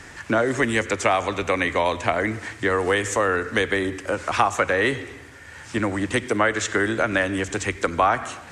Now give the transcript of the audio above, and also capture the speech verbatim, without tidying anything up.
Now, when you have to travel to Donegal town, you're away for maybe half a day. You know, you take them out of school and then you have to take them back.